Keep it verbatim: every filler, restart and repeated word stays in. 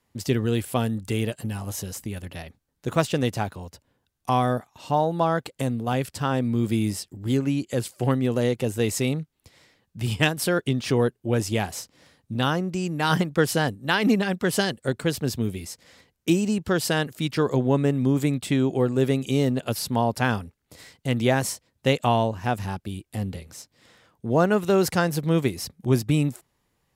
just did a really fun data analysis the other day. The question they tackled, are Hallmark and Lifetime movies really as formulaic as they seem? The answer, in short, was yes. ninety-nine percent, ninety-nine percent are Christmas movies. eighty percent feature a woman moving to or living in a small town. And yes, they all have happy endings. One of those kinds of movies was being